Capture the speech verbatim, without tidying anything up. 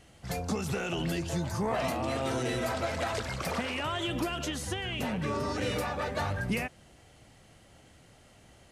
Cause that'll make you cry. Hey, all you grouches sing. Yeah.